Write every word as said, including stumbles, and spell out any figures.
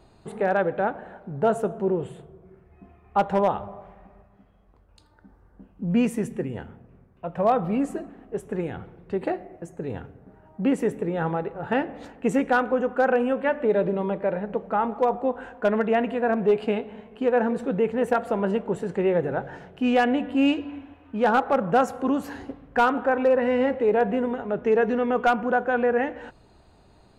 कह रहा है बेटा दस पुरुष अथवा बीस स्त्रियां, अथवा बीस स्त्रियां, ठीक है, स्त्रियां बीस स्त्रियां हमारी हैं, किसी काम को जो कर रही हो क्या तेरह दिनों में कर रहे हैं। तो काम को आपको कन्वर्ट, यानी कि अगर हम देखें कि अगर हम इसको देखने से आप समझने की कोशिश करिएगा जरा कि यानी कि यहाँ पर दस पुरुष काम कर ले रहे हैं तेरह दिन में, तेरह दिनों में काम पूरा कर ले रहे हैं,